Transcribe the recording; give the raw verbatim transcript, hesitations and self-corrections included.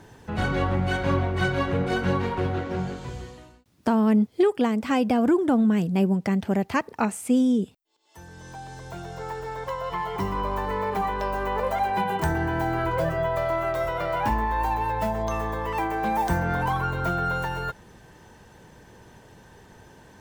ตอนลูกหลานไทยดาวรุ่งดวงใหม่ในวงการโทรทัศน์ออสซี่